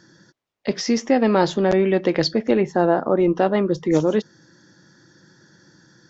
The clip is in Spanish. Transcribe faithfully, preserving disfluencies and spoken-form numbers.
Existe además una biblioteca especializada orientada a investigadores científicos.